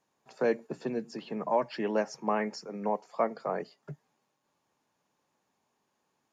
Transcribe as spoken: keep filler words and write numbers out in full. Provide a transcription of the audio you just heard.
Das Schlachtfeld befindet sich in Auchy-les-Mines in Nordfrankreich.